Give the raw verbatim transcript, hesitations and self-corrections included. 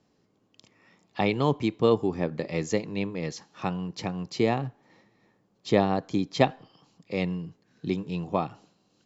I know people who have the exact name as Hang Chang Chieh Chia Tee Chiak and Linn In Hua